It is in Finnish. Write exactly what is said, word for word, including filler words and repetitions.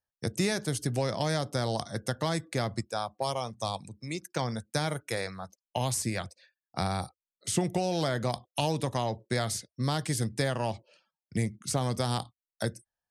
Ja tietysti voi ajatella, että kaikkea pitää parantaa, mutta mitkä on ne tärkeimmät asiat? Ää, sun kollega, autokauppias Mäkisen Tero, niin sanoi tähän, että